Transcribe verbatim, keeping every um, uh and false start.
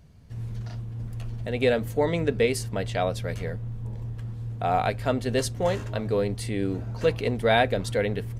And again, I'm forming the base of my chalice right here. Uh, I come to this point, I'm going to click and drag. I'm starting to